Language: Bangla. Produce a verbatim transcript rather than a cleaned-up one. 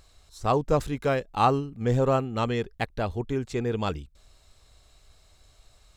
সাউথ আফ্রিকায় আল মেহরান নামের একটা হোটেল চেনের মালিক